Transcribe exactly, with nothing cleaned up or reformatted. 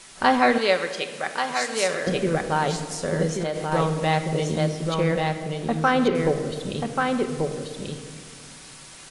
I hardly ever take breakfast. I hardly ever take breakfast, sir. His head thrown back in his chair. I find it bores me. I find it bores me.